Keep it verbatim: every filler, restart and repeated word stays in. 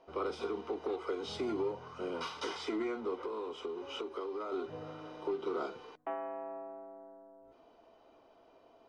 parecer un poco ofensivo, eh, exhibiendo todo su, su caudal cultural.